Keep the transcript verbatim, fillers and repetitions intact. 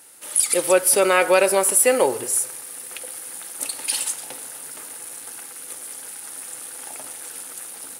Eu vou adicionar agora as nossas cenouras.